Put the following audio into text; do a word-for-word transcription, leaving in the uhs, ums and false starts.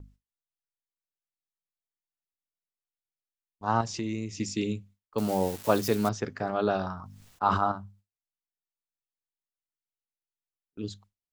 Ah, sí, sí, sí. Como, ¿cuál es el más cercano a la ajá, los